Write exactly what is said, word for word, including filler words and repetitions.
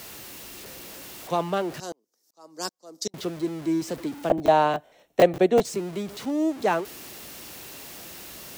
ความมั่งคั่งความรักความชื่นชมยินดีสติปัญญาเต็มไปด้วยสิ่งดีทุกอย่าง